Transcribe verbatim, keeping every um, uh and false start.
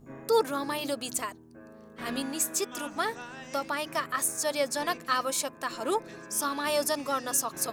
कस्तो रमाइलो विचार! हामी निश्चित रूपमा तपाईँका आश्चर्यजनक आवश्यकताहरू समायोजन गर्न सक्छौँ।